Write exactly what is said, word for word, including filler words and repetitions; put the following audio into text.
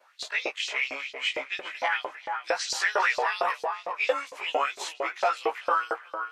stage. She, she didn't have necessarily a lot of influence because of her